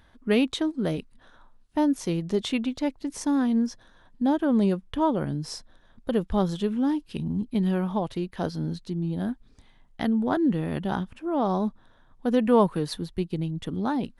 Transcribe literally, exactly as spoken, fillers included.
Rachel Lake fancied that she detected signs not only of tolerance, but of positive liking in her haughty cousin's demeanour, and wondered, after all, whether Dorcas was beginning to like